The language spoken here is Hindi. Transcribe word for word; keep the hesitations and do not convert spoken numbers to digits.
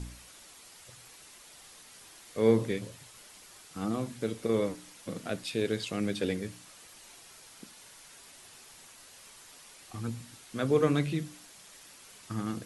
ओके। हाँ फिर तो अच्छे रेस्टोरेंट में चलेंगे। हाँ मैं बोल रहा हूँ ना कि हाँ